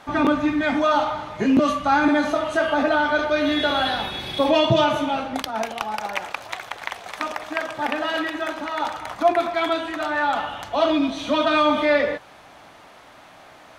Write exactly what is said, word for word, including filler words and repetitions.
मस्जिद में हुआ। हिंदुस्तान में सबसे पहला अगर कोई लीडर आया तो वो वासिम आजमी का हैदराबाद आया। सबसे पहला लीडर था जो मक्का मस्जिद आया और उन शोधाओं के